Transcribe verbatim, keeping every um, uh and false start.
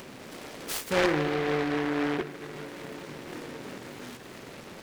استووا